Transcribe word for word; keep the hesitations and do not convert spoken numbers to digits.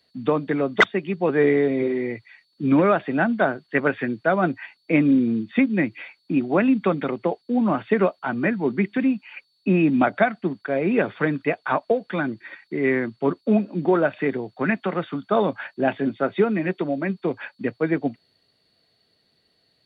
donde los dos equipos de Nueva Zelanda se presentaban en Sydney y Wellington derrotó uno a cero a Melbourne Victory y MacArthur caía frente a Auckland eh, por un gol a cero. Con estos resultados, la sensación en estos momentos, después de cumplir